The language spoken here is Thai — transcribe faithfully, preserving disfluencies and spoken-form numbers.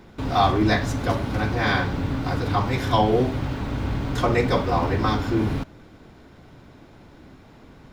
รีแลกซ์กับพนักงานอาจจะทำให้เขาคอนเนคกับเราได้มากขึ้น